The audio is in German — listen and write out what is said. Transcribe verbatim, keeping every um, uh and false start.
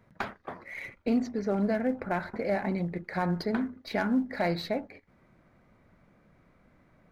Insbesondere brachte er einen Bekannten, Chiang Kai-shek